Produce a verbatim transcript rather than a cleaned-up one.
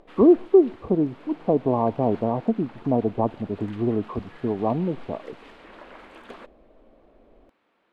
Bruce was pretty, would say blasé, but I think he just made a judgment that he really couldn't still run the show.